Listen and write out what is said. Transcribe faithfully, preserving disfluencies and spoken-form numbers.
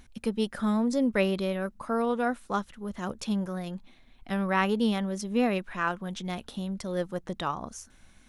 It could be combed and braided or curled or fluffed without tingling, and Raggedy Ann was very proud when Jeanette came to live with the dolls.